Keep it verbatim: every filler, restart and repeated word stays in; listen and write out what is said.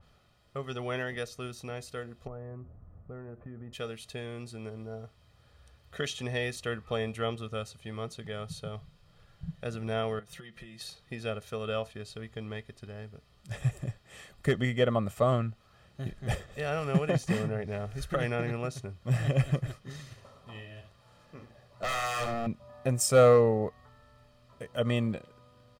over the winter, I guess Lewis and I started playing, learning a few of each other's tunes, and then uh, Christian Hayes started playing drums with us a few months ago. So as of now, we're a three-piece. He's out of Philadelphia, so he couldn't make it today. But could we could get him on the phone? Yeah, I don't know what he's doing right now. He's probably not even listening. Yeah. Um, and so, I mean,